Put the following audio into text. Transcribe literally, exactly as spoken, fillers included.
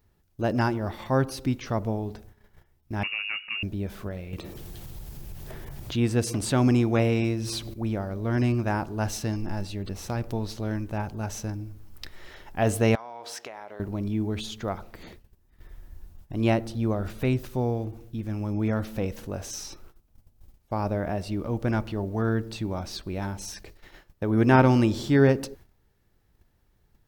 Let not your hearts be troubled, neither be afraid. Jesus, in so many ways, we are learning that lesson as your disciples learned that lesson, as they all scattered when you were struck. And yet you are faithful even when we are faithless. Father, as you open up your word to us, we ask that we would not only hear it,